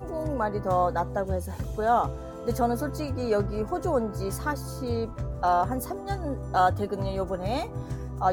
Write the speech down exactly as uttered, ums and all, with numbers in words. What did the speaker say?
한국말이 더 낫다고 해서 했고요. 근데 저는 솔직히 여기 호주 온 지 사십, 어, 한 삼 년 어, 되거든요, 요번에.